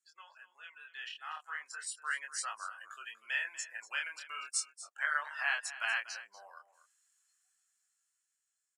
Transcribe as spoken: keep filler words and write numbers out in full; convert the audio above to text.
Seasonal and limited edition offerings this spring and summer, including men's and women's boots, apparel, hats, bags, and more.